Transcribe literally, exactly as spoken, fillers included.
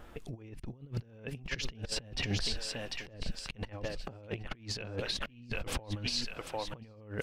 with one of the interesting settings that can help uh, increase uh, speed performance, performance on your